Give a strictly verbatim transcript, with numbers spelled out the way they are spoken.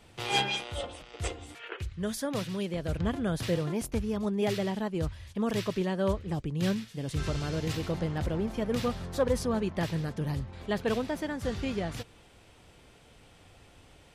No somos muy de adornarnos, pero en este Día Mundial de la Radio hemos recopilado la opinión de los informadores de COPE en la provincia de Lugo sobre su hábitat natural. Las preguntas eran sencillas.